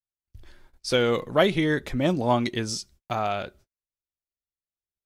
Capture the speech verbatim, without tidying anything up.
So right here, command long is uh,